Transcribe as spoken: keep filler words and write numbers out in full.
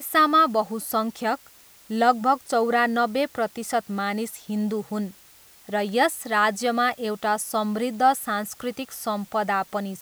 ओडिसामा बहुसङ्ख्यक, लगभग चौरानब्बे प्रतिशत मानिस हिन्दु हुन् र यस राज्यमा एउटा समृद्ध सांस्कृतिक सम्पदा पनि छ।